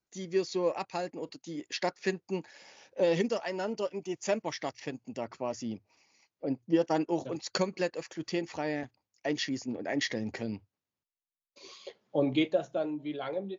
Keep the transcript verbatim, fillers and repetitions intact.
die wir so abhalten oder die stattfinden, äh, hintereinander im Dezember stattfinden da quasi. Und wir dann auch ja. uns komplett auf glutenfrei einschießen und einstellen können. Und geht das dann wie lange mit